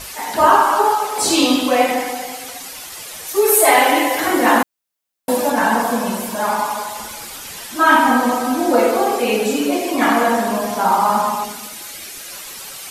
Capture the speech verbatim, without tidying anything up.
quattro, cinque. Sul sei andiamo sul canale a sinistra. Mancano due conteggi e finiamo la prima ottava.